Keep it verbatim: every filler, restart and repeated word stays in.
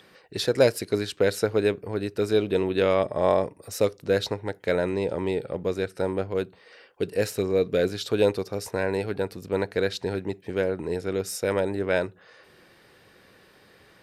És hát látszik az is persze, hogy, eb- hogy itt azért ugyanúgy a, a, a szaktudásnak meg kell lenni, ami abban az értelemben, hogy, hogy ezt az adatbázist hogyan tudod használni, hogyan tudsz benne keresni, hogy mit mivel nézel össze, mert nyilván